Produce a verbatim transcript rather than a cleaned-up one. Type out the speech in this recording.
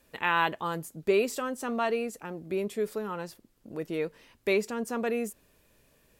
ad on based on somebody's, I'm being truthfully honest with you, based on somebody's